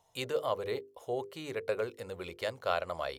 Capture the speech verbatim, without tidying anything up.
ഇത് അവരെ ഹോക്കി ഇരട്ടകൾ എന്ന് വിളിക്കാൻ കാരണമായി.